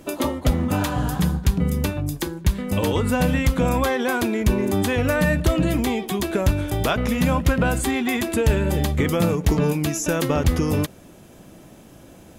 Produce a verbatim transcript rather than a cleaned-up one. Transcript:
Ozali kawela nini nzela etondi mituka ba client pe basilite ke ba okomisa bato.